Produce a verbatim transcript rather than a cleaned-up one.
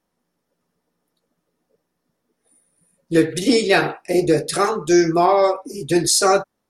Le bilan est de trente-deux morts et d'une centaine